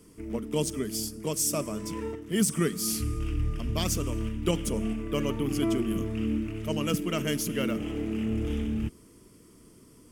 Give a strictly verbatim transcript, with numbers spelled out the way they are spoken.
But God's grace, God's servant, His grace, Ambassador, Doctor Donald Dunze Junior Come on, let's put our hands together.